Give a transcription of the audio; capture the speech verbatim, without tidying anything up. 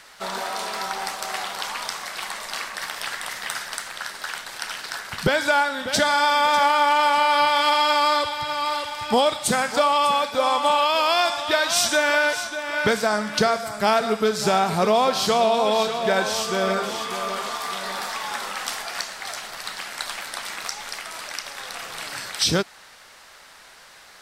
بزن کف مرتضی داماد گشته، بزن کف قلب زهرا شاد گشته. چه